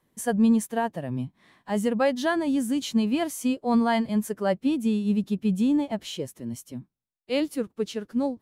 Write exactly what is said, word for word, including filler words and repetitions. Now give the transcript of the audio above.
С администраторами азербайджаноязычной версии онлайн-энциклопедии и википедийной общественностью. Эльтюрк подчеркнул,